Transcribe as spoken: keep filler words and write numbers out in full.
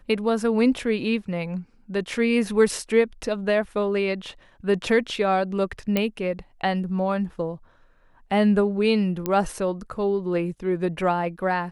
It was a wintry evening. The trees were stripped of their foliage, the churchyard looked naked and mournful, and the wind rustled coldly through the dry grass.